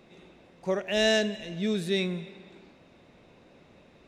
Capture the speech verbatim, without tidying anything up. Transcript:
Quran using